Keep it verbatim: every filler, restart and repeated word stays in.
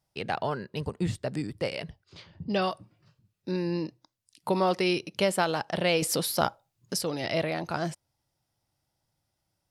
on niin kuin ystävyyteen? No, mm, kun me oltiin kesällä reissussa sun ja Erian kanssa,